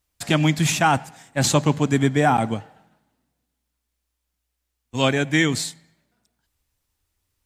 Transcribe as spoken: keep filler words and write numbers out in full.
que é muito chato, é só para eu poder beber água. Glória a Deus.